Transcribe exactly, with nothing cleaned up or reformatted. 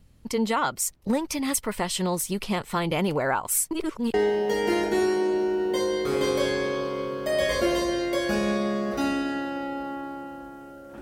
in jobs. LinkedIn has professionals you can't find anywhere else.